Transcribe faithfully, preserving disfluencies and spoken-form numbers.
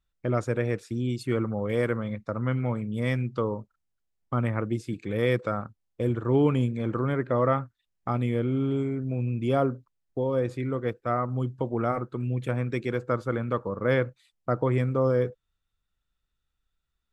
el hacer ejercicio, el moverme, en estarme en movimiento, manejar bicicleta, el running, el runner que ahora a nivel mundial puedo decir lo que está muy popular, to- mucha gente quiere estar saliendo a correr, está cogiendo de,